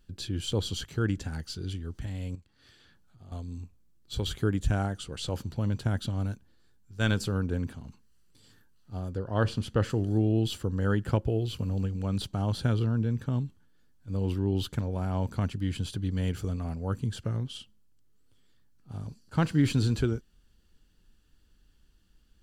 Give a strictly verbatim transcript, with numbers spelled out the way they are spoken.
to Social Security taxes, you're paying um, Social Security tax or self-employment tax on it, then it's earned income. Uh, there are some special rules for married couples when only one spouse has earned income, and those rules can allow contributions to be made for the non-working spouse. Uh, contributions into the